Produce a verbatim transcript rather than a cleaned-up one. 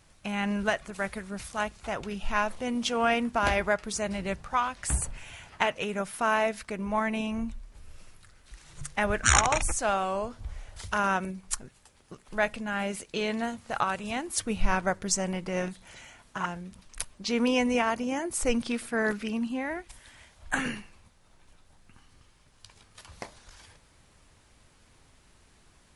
And let the record reflect that we have been joined by Representative Prox at eight oh five. Good morning. I would also um, recognize in the audience, we have Representative um, Jimmy in the audience. Thank you for being here.